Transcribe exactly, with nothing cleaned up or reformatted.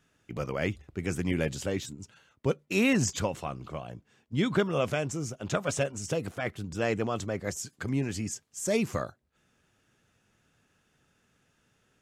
by the way, because the new legislations, but is tough on crime. New criminal offences and tougher sentences take effect from today. They want to make our communities safer.